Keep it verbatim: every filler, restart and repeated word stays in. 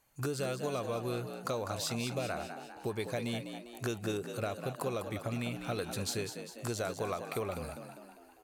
गोजा गलाबाबो गाव हारसिङै बारा, बबेखानि गोग्गो राफोद गलाब बिफांनि हालोदजोंसो गोजा गलाब गेवलाङो।